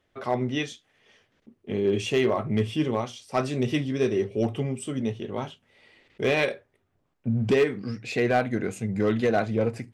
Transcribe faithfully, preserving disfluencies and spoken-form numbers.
akan bir e, şey var, nehir var. Sadece nehir gibi de değil, hortumumsu bir nehir var. Ve dev şeyler görüyorsun, gölgeler, yaratık